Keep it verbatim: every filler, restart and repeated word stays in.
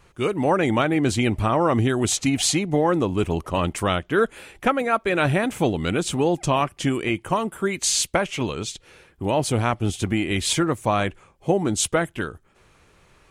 Good morning. My name is Ian Power. I'm here with Steve Seaborn, the Little Contractor. Coming up in a handful of minutes, we'll talk to a concrete specialist who also happens to be a certified home inspector.